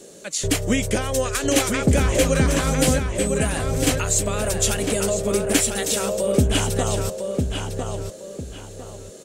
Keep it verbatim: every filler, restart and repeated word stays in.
We got one, I know I, I got hit with a high one. Hit with a high one. I spot him, try to get low, but he back to that chopper. Hop out.